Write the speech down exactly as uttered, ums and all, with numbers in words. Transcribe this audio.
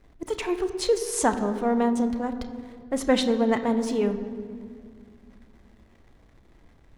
It's a trifle too subtle for a man's intellect, especially when that man is you.